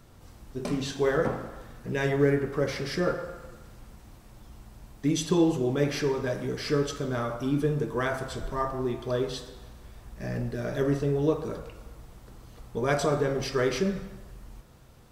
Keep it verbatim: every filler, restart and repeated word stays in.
the T-square, and now you're ready to press your shirt. These tools will make sure that your shirts come out even, the graphics are properly placed, and uh, everything will look good. Well, that's our demonstration.